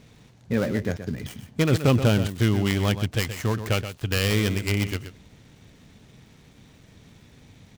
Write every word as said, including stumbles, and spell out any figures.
you know, at your destination. You know, sometimes, too, we like to take shortcuts today in the age of